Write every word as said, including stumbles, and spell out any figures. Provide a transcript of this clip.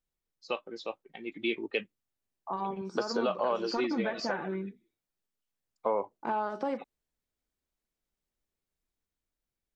صخري صخري يعني كبير وكده. اه بس لا، اه مصرمد لذيذ مصرمد يعني بشع سهل. قوي. اه آه طيب